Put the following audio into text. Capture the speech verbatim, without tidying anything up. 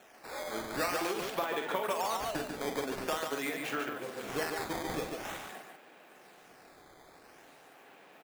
Got loose by Dakota Austin, making the start for the injured.